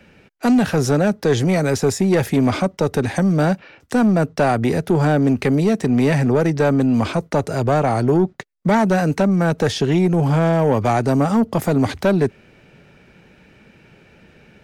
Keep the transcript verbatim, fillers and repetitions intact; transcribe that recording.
أن خزانات تجميع الأساسية في محطة الحمة تمت تعبئتها من كميات المياه الواردة من محطة آبار علوك بعد أن تم تشغيلها وبعدما أوقف المحتل